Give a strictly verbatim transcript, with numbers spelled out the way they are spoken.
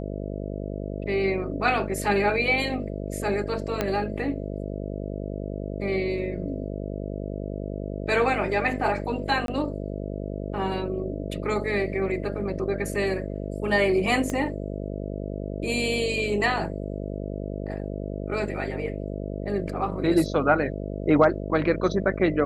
Que, bueno, que salga bien, que salga todo esto adelante. Eh, pero bueno, ya me estarás contando. Am, yo creo que, que ahorita pues me toca que hacer una diligencia y nada, espero que te vaya bien en el trabajo y Sí, eso. listo, dale. Igual, cualquier cosita que yo